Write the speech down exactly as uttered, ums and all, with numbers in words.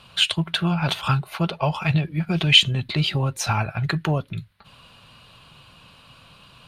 Struktur hat Frankfurt auch eine überdurchschnittlich hohe Zahl an Geburten.